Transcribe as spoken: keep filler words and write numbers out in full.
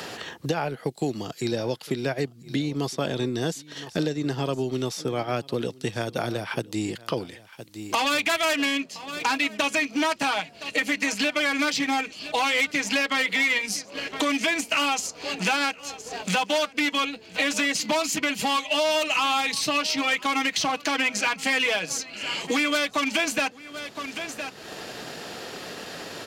دعا الحكومة إلى وقف اللعب بمصائر الناس الذين هربوا من الصراعات والاضطهاد على حد قوله. Our government, and it doesn't matter if it is Liberal National or it is Labour Greens, convinced us that the boat people is responsible for all our socio-economic shortcomings and failures. We were convinced that